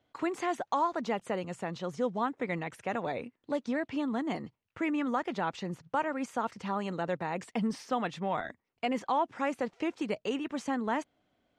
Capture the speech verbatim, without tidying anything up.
Quince has all the jet-setting essentials you'll want for your next getaway, like European linen, premium luggage options, buttery soft Italian leather bags, and so much more. And is all priced at fifty to eighty percent less.